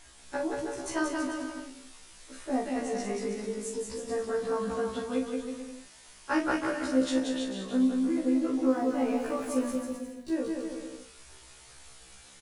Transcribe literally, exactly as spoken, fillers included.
I wanted to tell you. Fred hesitated in his distant uncomfortably. I might go to the church and really look where I lay. I can't seem to do.